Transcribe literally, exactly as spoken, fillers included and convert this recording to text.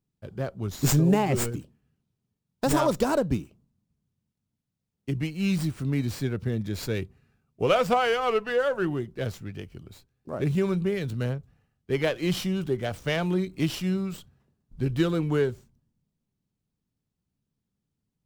That was it's so nasty. Good. That's now, how it's got to be. It'd be easy for me to sit up here and just say, well, that's how you ought to be every week. That's ridiculous. Right. They're human beings, man. They got issues. They got family issues. They're dealing with